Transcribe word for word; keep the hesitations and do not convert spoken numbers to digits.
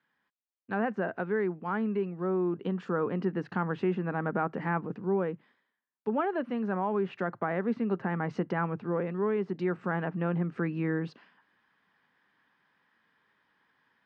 Now, that's a, a very winding road intro into this conversation that I'm about to have with Roy. But one of the things I'm always struck by every single time I sit down with Roy, and Roy is a dear friend, I've known him for years.